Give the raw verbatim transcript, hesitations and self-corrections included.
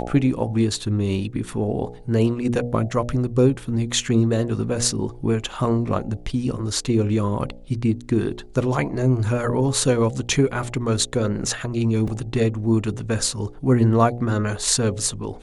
pretty obvious to me before, namely that by dropping the boat from the extreme end of the vessel, where it hung like the pea on the steel yard, he did good. The lightening her also of the two aftermost guns hanging over the dead wood of the vessel were in like manner serviceable.